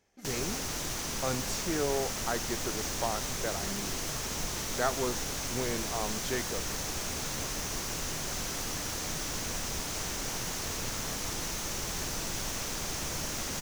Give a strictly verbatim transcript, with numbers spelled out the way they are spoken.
until I get the response that I need. That was when um, Jacob